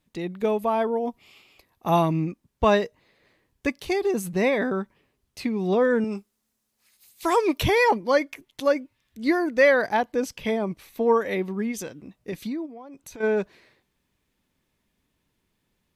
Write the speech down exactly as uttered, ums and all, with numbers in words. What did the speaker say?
did go viral. Um, but the kid is there to learn from camp. Like, like you're there at this camp for a reason. If you want to